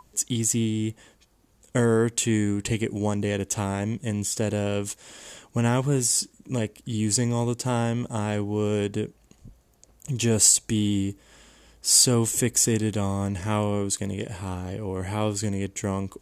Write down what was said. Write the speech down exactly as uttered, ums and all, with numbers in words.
It's easier to take it one day at a time instead of when I was like using all the time, I would just be so fixated on how I was going to get high or how I was going to get drunk